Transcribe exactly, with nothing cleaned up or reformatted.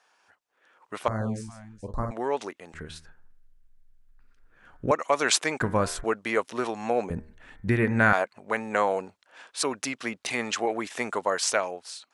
refines upon worldly interest. What others think of us would be of little moment, did it not, when known, so deeply tinge what we think of ourselves.